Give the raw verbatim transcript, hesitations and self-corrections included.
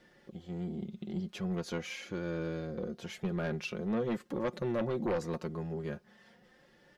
i, i ciągle coś, coś mnie męczy. No i wpływa to na mój głos, dlatego mówię